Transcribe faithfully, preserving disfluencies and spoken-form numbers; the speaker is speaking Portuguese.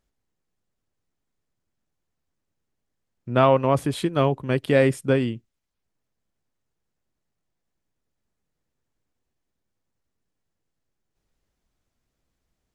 Não, não assisti não. Como é que é isso daí?